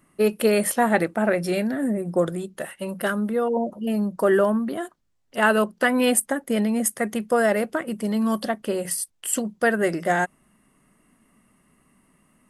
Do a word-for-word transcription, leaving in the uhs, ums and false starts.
eh, que es las arepas rellenas, eh, gorditas. En cambio, en Colombia adoptan esta, tienen este tipo de arepa y tienen otra que es súper delgada.